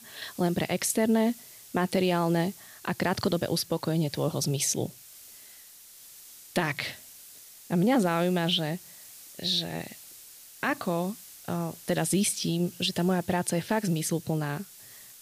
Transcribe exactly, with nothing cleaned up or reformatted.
len pre externé, materiálne a krátkodobé uspokojenie tvojho zmyslu. Tak, a mňa zaujíma, že, že ako o, teda zistím, že tá moja práca je fakt zmysluplná